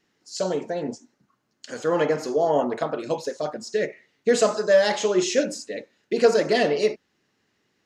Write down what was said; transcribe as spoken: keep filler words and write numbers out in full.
so many things are thrown against the wall and the company hopes they fucking stick. Here's something that actually should stick. Because again, it